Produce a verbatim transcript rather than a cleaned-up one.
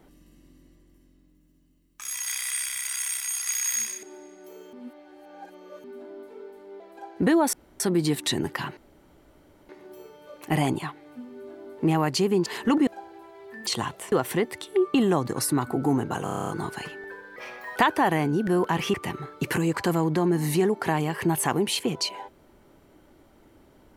Była sobie dziewczynka. Renia. Miała dziewięć, lubiła lat. Była frytki i lody o smaku gumy balonowej. Tata Reni był architektem i projektował domy w wielu krajach na całym świecie.